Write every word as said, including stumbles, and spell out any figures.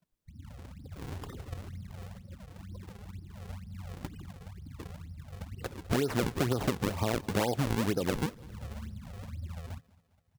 Alles Letzte, was wir brauchen, sind wir dabei.